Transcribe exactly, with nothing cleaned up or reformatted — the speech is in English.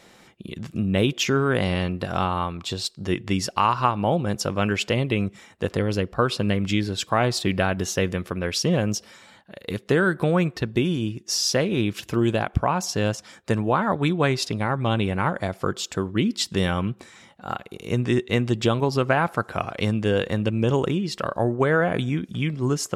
nature and um, just the, these aha moments of understanding that there is a person named Jesus Christ who died to save them from their sins, if they're going to be saved through that process, then why are we wasting our money and our efforts to reach them uh, in the in the jungles of Africa, in the in the Middle East, or, or where you you list the